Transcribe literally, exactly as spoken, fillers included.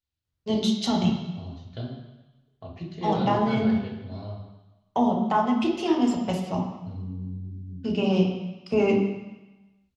는 추천해. 아, 진짜? 아, 어, 피티를 하니까 나는, 알겠구나. 어, 나는 피티하면서 뺐어. 음, 그게, 그,